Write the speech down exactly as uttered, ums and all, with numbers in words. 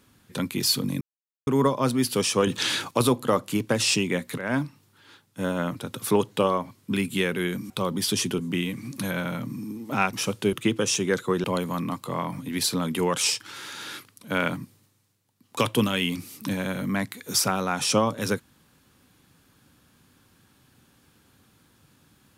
készülni. Róla az biztos, hogy azokra a képességekre, tehát a flotta, légierő, biztosított bí, át, stb. Képességekre, hogy Tajvannak a egy viszonylag gyors katonai megszállása, ezek